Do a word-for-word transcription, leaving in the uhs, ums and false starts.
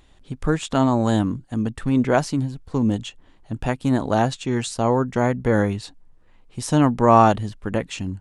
He perched on a limb, and between dressing his plumage and pecking at last year's sour dried berries, he sent abroad his prediction.